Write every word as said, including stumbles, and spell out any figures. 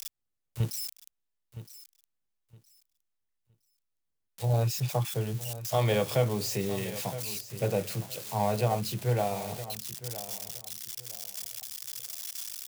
Ouais, c'est farfelu. Non, mais après, bon, c'est. Enfin, là, t'as tout. On va dire un petit peu la.